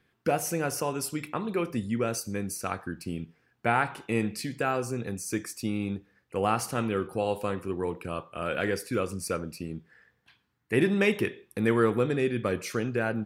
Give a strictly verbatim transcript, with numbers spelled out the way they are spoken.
Best thing I saw this week, I'm going to go with the U S men's soccer team. Back in two thousand sixteen, the last time they were qualifying for the World Cup, uh, I guess two thousand seventeen, they didn't make it, and they were eliminated by Trinidad and